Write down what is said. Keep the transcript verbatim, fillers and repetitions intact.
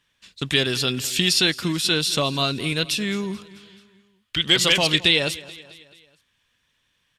Så bliver det sådan Fisse, Kusse, sommeren enogtyve. Hvem, og så får vi D R's...